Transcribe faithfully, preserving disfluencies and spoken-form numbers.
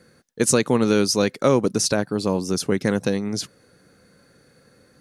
It's like one of those like, oh, but the stack resolves this way kind of things.